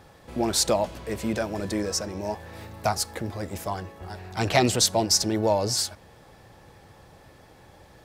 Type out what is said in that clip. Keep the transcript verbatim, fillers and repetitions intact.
want to stop, if you don't want to do this anymore, that's completely fine. Right? And Ken's response to me was,